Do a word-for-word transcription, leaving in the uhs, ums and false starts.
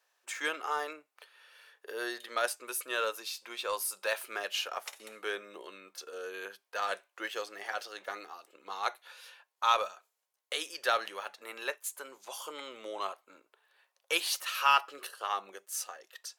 Türen ein. Äh, die meisten wissen ja, dass ich durchaus Deathmatch-affin bin und äh, da durchaus eine härtere Gangart mag. Aber A E W hat in den letzten Wochen und Monaten echt harten Kram gezeigt.